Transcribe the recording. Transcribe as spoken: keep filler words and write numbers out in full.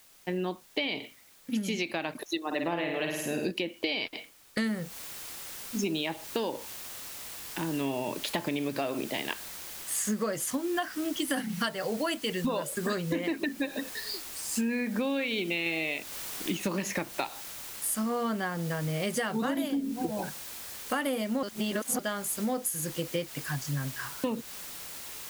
に乗ってしちじからくじまでバレエのレッスン受けて、うん、くじにやっとあの帰宅に向かうみたいな。すごい、そんな分刻みまで覚えてるのがすごいね。すごいね、忙しかった。そうなんだね。えじゃあバレエもバレエもリードダンスも続けてって感じなんだ。そう